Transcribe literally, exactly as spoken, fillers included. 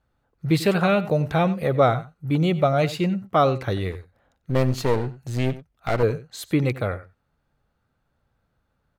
बिसोरहा गंथाम एबा बिनि बाङायसिन पाल थायो: मेनसेल, जिब आरो स्पिनेकर।